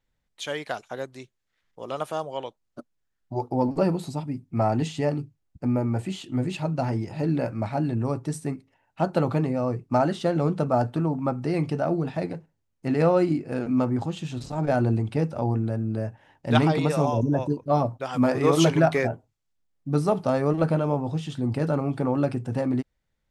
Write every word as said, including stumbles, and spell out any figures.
تشيك على الحاجات دي، ولا انا فاهم غلط؟ و- والله بص يا صاحبي، معلش يعني، اما ما فيش ما فيش حد هيحل محل اللي هو التستنج، حتى لو كان اي اي. معلش يعني، لو انت بعت له مبدئيا كده اول حاجه، الاي اي ما بيخشش يا صاحبي على اللينكات او ال- ال- ده اللينك حقيقي، مثلا اه بيعمل لك اه. إيه؟ اه ده ما ما يقول بيدوسش لك اللينكات. لا. بالظبط، هيقول لك انا ما بخشش لينكات، انا ممكن اقول لك انت تعمل ايه.